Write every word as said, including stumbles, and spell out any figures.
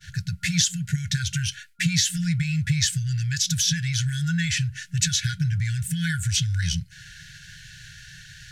Got the peaceful protesters peacefully being peaceful in the midst of cities around the nation that just happen to be on fire for some reason.